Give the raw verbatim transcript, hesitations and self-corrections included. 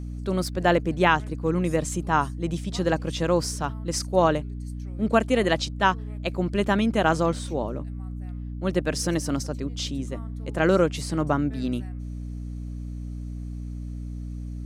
Un ospedale pediatrico, l'università, l'edificio della Croce Rossa, le scuole. Un quartiere della città è completamente raso al suolo. Molte persone sono state uccise e tra loro ci sono bambini.